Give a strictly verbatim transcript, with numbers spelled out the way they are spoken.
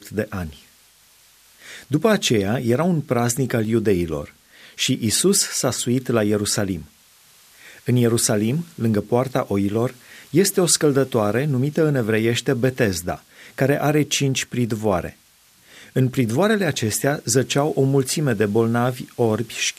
de ani. După aceea era un praznic al iudeilor și Iisus s-a suit la Ierusalim. În Ierusalim, lângă poarta oilor, este o scăldătoare numită în evreiește Betesda, care are cinci pridvoare. În pridvoarele acestea zăceau o mulțime de bolnavi, orbi,